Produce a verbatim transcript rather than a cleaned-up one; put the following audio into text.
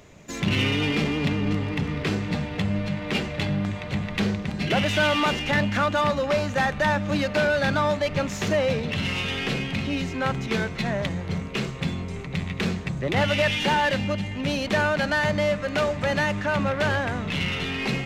Love you so much, can't count all the ways I die for your girl, and all they can say, he's not your kind. They never get tired of putting me down, and I never know when I come around